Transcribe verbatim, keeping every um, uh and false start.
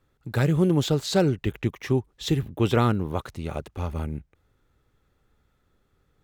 گھرِ ہُند مُسلسل tick tick چھُ صرف گُزران وقت یاد پاوان۔